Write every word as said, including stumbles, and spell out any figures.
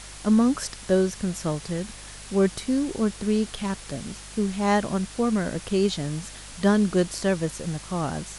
Amongst those consulted were two or three captains who had on former occasions done good service in the cause.